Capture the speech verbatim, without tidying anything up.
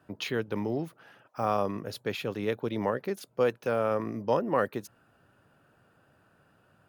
cheered the move, um, especially equity markets, but um, bond markets